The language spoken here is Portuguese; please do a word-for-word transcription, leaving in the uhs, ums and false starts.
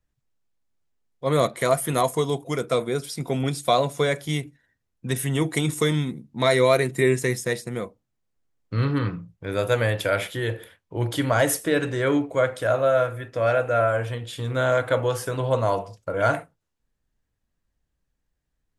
Ô, meu, aquela final foi loucura. Talvez, assim, como muitos falam, foi a que definiu quem foi maior entre eles e sete, né, meu? Uhum, exatamente. Eu acho que o que mais perdeu com aquela vitória da Argentina acabou sendo o Ronaldo, tá ligado?